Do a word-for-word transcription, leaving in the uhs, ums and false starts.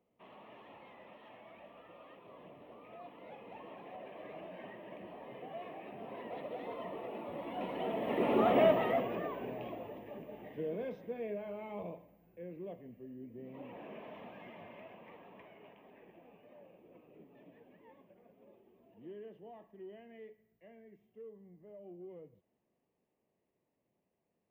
To this day, that owl is looking for you, Dean. You just walk through any any Steubenville woods